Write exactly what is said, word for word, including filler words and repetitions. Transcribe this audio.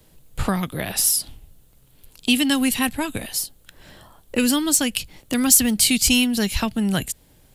progress. Even though we've had progress. It was almost like there must have been two teams like helping like